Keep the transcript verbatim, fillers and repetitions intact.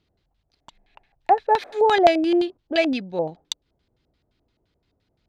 Eƒe fuwo le ɣi kple yibɔ.